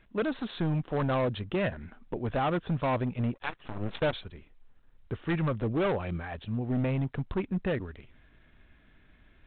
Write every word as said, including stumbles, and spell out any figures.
Let us assume foreknowledge again, but without its involving any actual necessity. The freedom of the will, I imagine, will remain in complete integrity.